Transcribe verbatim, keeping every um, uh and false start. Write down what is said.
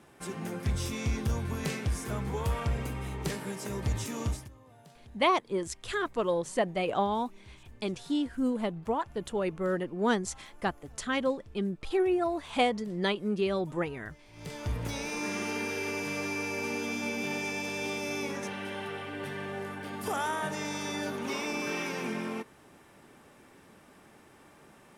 That is capital, said they all, and he who had brought the toy bird at once got the title Imperial Head Nightingale Bringer.